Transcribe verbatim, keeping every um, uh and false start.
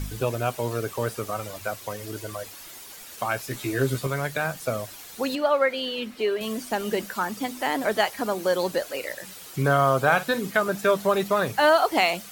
building up over the course of, I don't know, at that point, it would have been like five, six years or something like that. So, were you already doing some good content then, or did that come a little bit later? No, that didn't come until twenty twenty. Oh, okay.